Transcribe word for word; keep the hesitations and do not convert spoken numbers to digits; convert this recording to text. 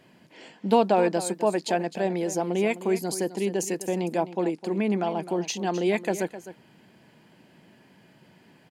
Dodao je da su povećane premije za mlijeko, iznose trideset pfeniga po litru. Minimalna količina mlijeka za